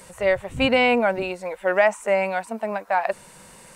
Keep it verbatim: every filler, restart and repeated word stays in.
say for feeding, or they're using it for resting or something like that.